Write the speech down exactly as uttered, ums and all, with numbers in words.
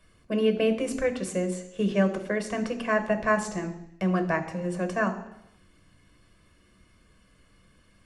When he had made these purchases, he hailed the first empty cab that passed him and went back to his hotel.